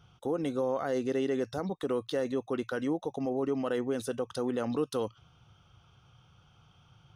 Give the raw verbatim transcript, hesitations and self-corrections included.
kũu nigo aigereire gĩtambũkĩro kĩa gĩũkũrika riuko kũmũbũria mũraibu wense Doctor William Ruto